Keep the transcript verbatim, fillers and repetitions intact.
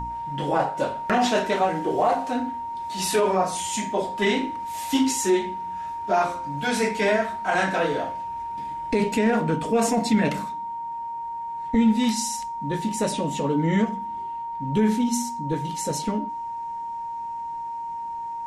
droite. Planche latérale droite qui sera supportée, fixée par deux équerres à l'intérieur. Équerre de trois centimètres. Une vis de fixation sur le mur, deux vis de fixation